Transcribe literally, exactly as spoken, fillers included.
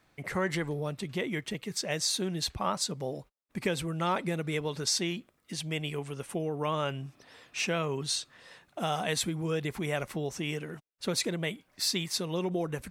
encourage everyone to get your tickets as soon as possible, because we're not going to be able to see as many over the four-run shows uh, as we would if we had a full theater. So it's going to make seats a little more difficult